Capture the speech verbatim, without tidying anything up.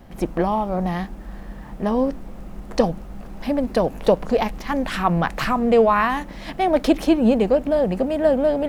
สิบรอบแล้วนะแล้วจบให้มันจบจบคือแอคชั่นทำอะทำเดี๋ยววะแม่งมาคิดคิดอย่างนี้เดี๋ยวก็เลิกเดี๋ยวก็ไม่เลิกเลิกไม่